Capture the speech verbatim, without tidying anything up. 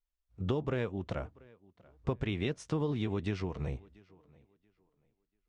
«Доброе утро», — поприветствовал его дежурный.